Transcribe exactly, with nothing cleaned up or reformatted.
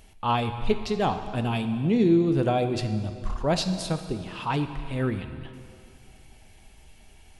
I picked it up, and I knew that I was in the presence of the Hyperion.